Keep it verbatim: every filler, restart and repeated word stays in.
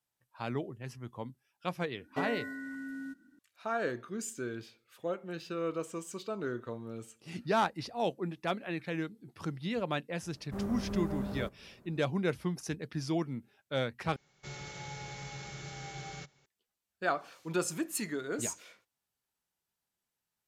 Hallo und herzlich willkommen, Raphael. Hi. Hi, grüß dich. Freut mich, äh, dass das zustande gekommen ist. Ja, ich auch. Und damit eine kleine Premiere, mein erstes Tattoo-Studio hier in der hundertfünfzehn Episoden äh, Kar- Ja, und das Witzige ist, Ja.